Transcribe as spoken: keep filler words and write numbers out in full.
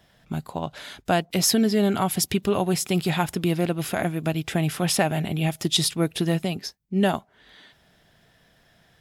my call. But as soon as you're in an office, people always think you have to be available for everybody twenty-four seven and you have to just work to their things. No.